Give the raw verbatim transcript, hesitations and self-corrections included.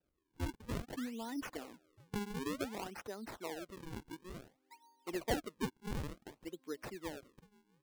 And the limestone. Through the limestone slowly beneath the wall. It is like a bit of the bricks he rolled.